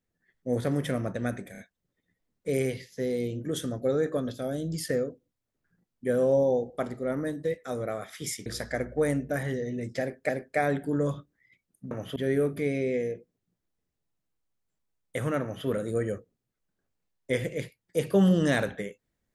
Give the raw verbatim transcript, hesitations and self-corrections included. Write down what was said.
Me gusta mucho la matemática. Este, incluso me acuerdo que cuando estaba en liceo, yo particularmente adoraba física, el sacar cuentas, el, el echar car- cálculos. Bueno, yo digo que es una hermosura, digo yo. Es, es, es como un arte.